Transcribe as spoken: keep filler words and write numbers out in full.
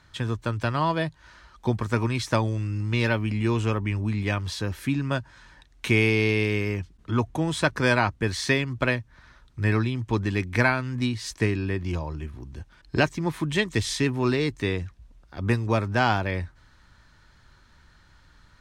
centottantanove, con protagonista un meraviglioso Robin Williams, film che lo consacrerà per sempre nell'Olimpo delle grandi stelle di Hollywood. L'attimo fuggente, se volete a ben guardare,